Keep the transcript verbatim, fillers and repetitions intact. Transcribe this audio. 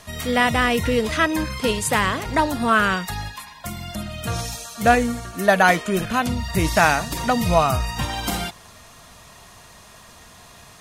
là đài truyền thanh thị xã Đông Hòa. Đây là đài truyền thanh thị xã Đông Hòa.